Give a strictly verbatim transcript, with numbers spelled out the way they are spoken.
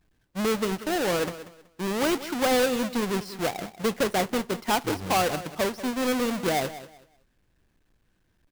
moving forward, which way do we sway? Because I think the toughest part of the postseason in the N B A